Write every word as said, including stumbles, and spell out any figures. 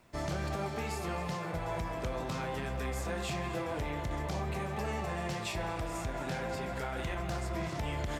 Хто пісню долає тисячі доріг, поки плине час, земля тікає в нас під ніг.